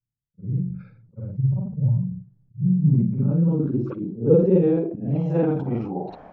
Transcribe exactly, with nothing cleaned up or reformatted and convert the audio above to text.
Voilà, ces trois points. Juste, il est gravé dans votre esprit. Notez-le, lisez-le tous les jours.